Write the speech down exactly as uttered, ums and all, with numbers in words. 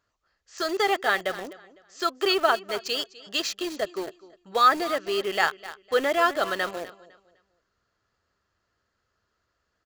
సుందరకాండము సుగ్రీవాజ్ఞచే గిష్కింధకు వానర వీరుల పునరాగమనము.